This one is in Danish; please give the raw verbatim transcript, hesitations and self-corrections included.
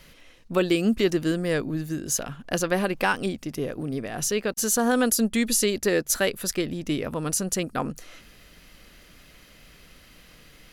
hvor længe bliver det ved med at udvide sig? Altså, hvad har det gang i, det der univers? Ikke? Og så, så havde man sådan dybest set uh, tre forskellige idéer, hvor man sådan tænkte, om